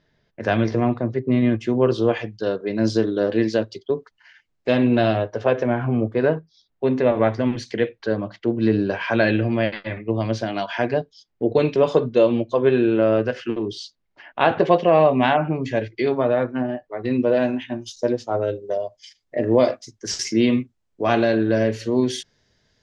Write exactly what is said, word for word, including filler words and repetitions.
اتعاملت معاهم، كان في اتنين يوتيوبرز، واحد آه، بينزل ريلز على التيك توك. كان آه، اتفقت معاهم وكده. كنت ببعت لهم سكريبت مكتوب للحلقة اللي هم يعملوها مثلا أو حاجة، وكنت باخد مقابل آه، ده فلوس. قعدت فترة معاهم مش عارف إيه، وبعدين بعدين بدأنا إن إحنا نختلف على ال- الوقت التسليم وعلى الفلوس.